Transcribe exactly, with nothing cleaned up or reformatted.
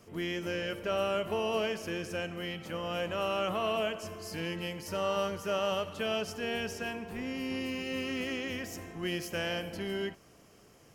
We lift our voices and we join our hearts, singing songs of justice and peace. We stand together.